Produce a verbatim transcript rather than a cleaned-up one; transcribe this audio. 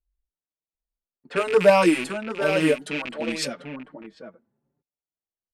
Turn the value. Turn the value up to one twenty-seven.